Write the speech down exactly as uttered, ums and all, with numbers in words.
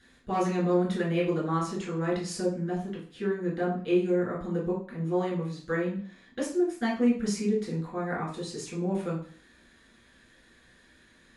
pausing a moment to enable the master to write his certain method of curing the dumb ager upon the book and volume of his brain, Mister McSnagley proceeded to inquire after Sister Morpher.